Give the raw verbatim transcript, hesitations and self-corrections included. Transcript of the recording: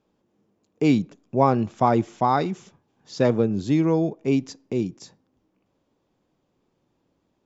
eight one five five seven zero eight eight